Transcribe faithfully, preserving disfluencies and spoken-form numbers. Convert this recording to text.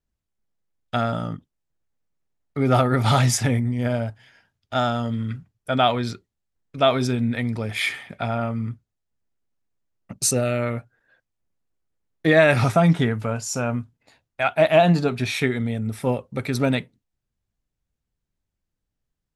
um, without revising. Yeah. Um, and that was that was in English. Um, so yeah, well, thank you, but um, it, it ended up just shooting me in the foot because when it